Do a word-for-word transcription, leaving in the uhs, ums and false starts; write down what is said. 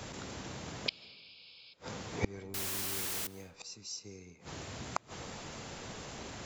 верни мне меня все серии